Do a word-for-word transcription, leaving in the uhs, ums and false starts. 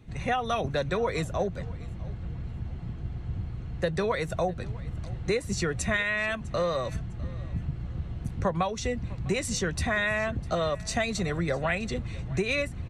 Hello, the door is open. The door is open. This is your time of promotion. This is your time of changing and rearranging. This